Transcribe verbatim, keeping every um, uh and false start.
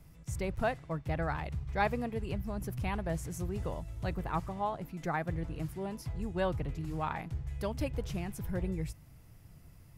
Stay put or get a ride. Driving under the influence of cannabis is illegal. Like with alcohol, if you drive under the influence, you will get a D U I. Don't take the chance of hurting your